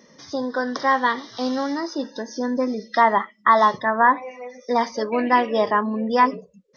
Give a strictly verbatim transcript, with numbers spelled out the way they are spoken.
Se encontraban en una situación delicada al acabar la Segunda Guerra Mundial.